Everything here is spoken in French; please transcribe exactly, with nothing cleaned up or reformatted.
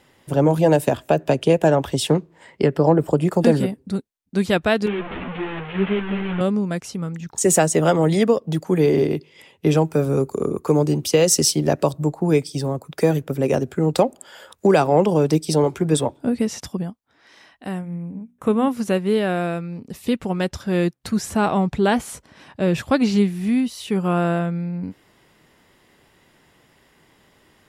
Vraiment rien à faire, pas de paquet, pas d'impression, et elle peut rendre le produit quand okay. elle veut. Donc, donc il n'y a pas de, de durée minimum ou maximum du coup. C'est ça, c'est vraiment libre. Du coup, les les gens peuvent commander une pièce et s'ils la portent beaucoup et qu'ils ont un coup de cœur, ils peuvent la garder plus longtemps ou la rendre dès qu'ils en ont plus besoin. Ok, c'est trop bien. Euh, comment vous avez euh, fait pour mettre euh, tout ça en place ? euh, Je crois que j'ai vu sur... Euh...